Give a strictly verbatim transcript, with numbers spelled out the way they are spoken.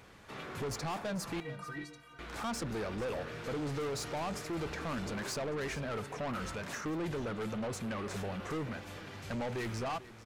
Was top-end speed increased? Possibly a little, but it was the response through the turns and acceleration out of corners that truly delivered the most noticeable improvement. And while the exhaust